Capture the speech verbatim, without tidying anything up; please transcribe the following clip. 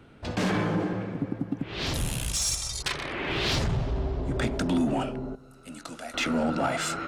You pick the blue one, and you go back to your old life.